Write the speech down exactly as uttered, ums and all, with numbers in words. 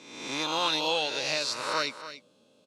running oil that has the freight.